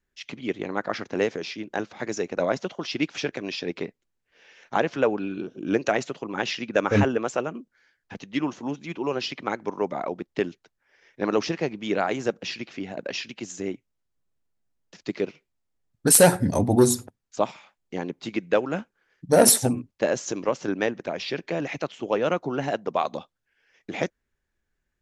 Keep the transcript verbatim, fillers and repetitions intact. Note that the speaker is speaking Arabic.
مش كبير، يعني معاك عشرة آلاف عشرين ألف حاجه زي كده، وعايز تدخل شريك في شركه من الشركات. عارف لو اللي انت عايز تدخل معاه شريك ده محل مثلا، هتديله الفلوس دي وتقول له انا شريك معاك بالربع او بالثلث. انما لو شركه كبيره عايز ابقى شريك فيها، ابقى شريك ازاي تفتكر؟ بسهم او بجزء. صح، يعني بتيجي الدوله تقسم باسهم. تقسم راس المال بتاع الشركه لحتت صغيره كلها قد بعضها. الحته